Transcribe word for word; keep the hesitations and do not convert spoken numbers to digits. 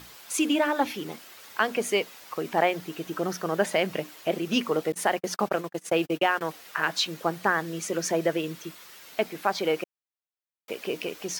Si dirà alla fine, anche se, coi parenti che ti conoscono da sempre, è ridicolo pensare che scoprano che sei vegano a cinquanta anni se lo sei da venti. È più facile che, che, che, che